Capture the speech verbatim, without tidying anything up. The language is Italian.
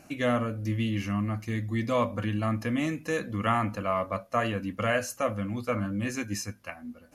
Tiger Division che guidò brillantemente durante la battaglia di Brest avvenuta nel mese di settembre.